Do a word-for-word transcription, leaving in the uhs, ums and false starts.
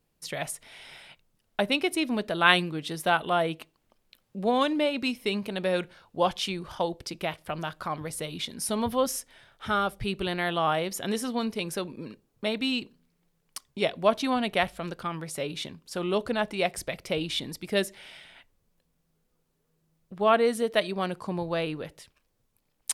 stress. I think it's even with the language, is that like, one, maybe thinking about what you hope to get from that conversation. Some of us have people in our lives, and this is one thing. So maybe, yeah, what do you want to get from the conversation? So looking at the expectations, because what is it that you want to come away with?